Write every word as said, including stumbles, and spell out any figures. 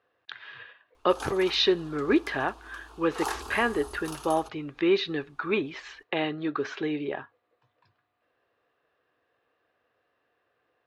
Operation Marita was expanded to involve the invasion of Greece and Yugoslavia.